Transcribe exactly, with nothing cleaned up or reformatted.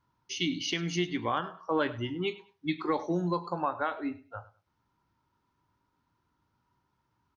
Ҫемҫе диван, холодильник, микрохумлӑ кӑмака ыйтнӑ.